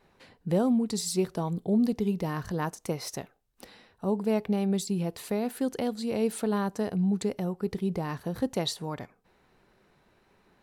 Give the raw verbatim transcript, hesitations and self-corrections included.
Wel moeten ze zich dan om de drie dagen laten testen. Ook werknemers die het Fairfield L C A verlaten, moeten elke drie dagen getest worden.